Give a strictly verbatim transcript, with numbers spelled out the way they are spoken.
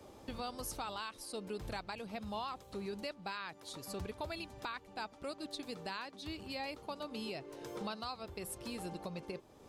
Vamos falar sobre o trabalho remoto e o debate sobre como ele impacta a produtividade e a economia. Uma nova pesquisa do Comitê